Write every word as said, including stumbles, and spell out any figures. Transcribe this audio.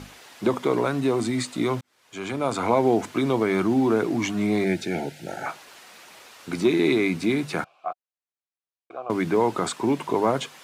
Doktor Lendl zistil, že žena s hlavou v plynovej rúre už nie je tehotná. Kde je jej dieťa? A Danovi do oka skrutkovač